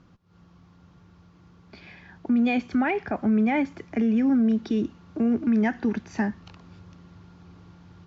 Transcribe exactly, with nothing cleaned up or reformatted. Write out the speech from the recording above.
У меня есть майка, у меня есть Lil Mickey, у меня Турция.